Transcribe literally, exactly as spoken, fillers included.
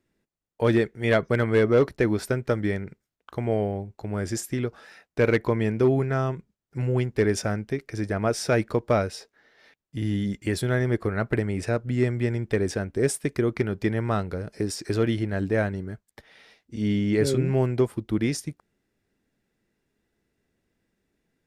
Oye, mira, bueno, veo, veo que te gustan también como, como de ese estilo. Te recomiendo una muy interesante que se llama Psycho Pass. Y, y es un anime con una premisa bien, bien interesante. Este creo que no tiene manga, es, es original de anime. Y es un Ok. mundo futurístico